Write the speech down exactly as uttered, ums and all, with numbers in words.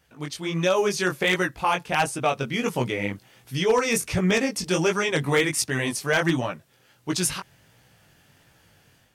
which we know is your favorite podcast about the beautiful game, Vuori is committed to delivering a great experience for everyone, which is